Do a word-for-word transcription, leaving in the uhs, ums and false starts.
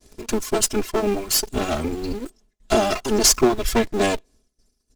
to first and foremost um, uh, underscore the fact that